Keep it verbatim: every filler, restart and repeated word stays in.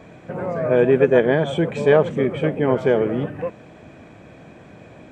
Euh, les vétérans, ceux qui servent, ceux qui ont servi.